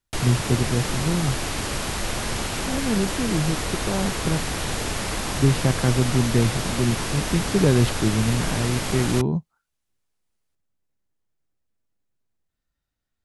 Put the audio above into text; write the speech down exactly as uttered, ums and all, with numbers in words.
Música do Brasil. Ah, mano, esse jeito que pra, pra deixar a casa bonita, bonitinha, tem que cuidar das coisas, né? Aí pegou.